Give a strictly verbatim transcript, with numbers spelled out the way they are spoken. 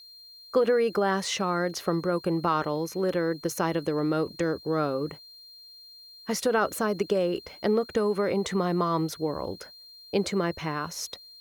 Glittery glass shards from broken bottles littered the side of the remote dirt road. I stood outside the gate and looked over into my mom's world, into my past,